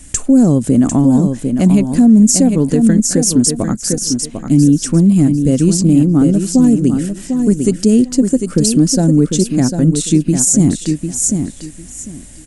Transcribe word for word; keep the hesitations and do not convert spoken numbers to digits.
twelve in all, in and all, had come in several different Christmas, different boxes, Christmas boxes, and each one had and Betty's one name had on the flyleaf, fly with the date of the, the Christmas on which it happened to be sent.